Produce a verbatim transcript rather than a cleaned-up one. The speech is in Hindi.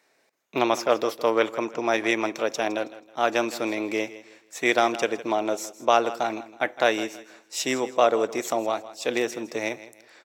नमस्कार दोस्तों, welcome to my we Mantra channel. आज हम सुनेंगे श्री रामचरितमानस बालकांड अट्ठाईस शिव पार्वती संवाद। चलिए सुनते हैं।